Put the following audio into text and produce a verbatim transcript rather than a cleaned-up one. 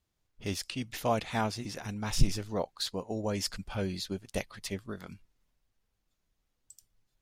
His cubified houses and masses of rocks were always composed with a decorative rhythm.